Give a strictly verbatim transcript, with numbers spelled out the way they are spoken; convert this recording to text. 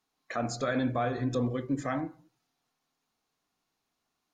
Kannst du einen Ball hinterm Rücken fangen?